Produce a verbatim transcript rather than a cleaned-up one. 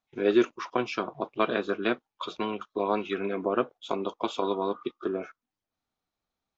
Вәзир кушканча, атлар әзерләп, кызның йоклаган җиренә барып, сандыкка салып алып киттеләр.